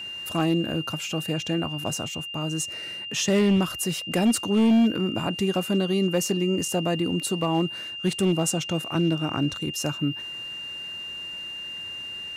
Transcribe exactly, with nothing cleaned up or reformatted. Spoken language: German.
freien äh, Kraftstoff herstellen, auch auf Wasserstoffbasis. Shell macht sich ganz grün, äh, hat die Raffinerie in Wesseling, ist dabei, die umzubauen, Richtung Wasserstoff, andere Antriebssachen.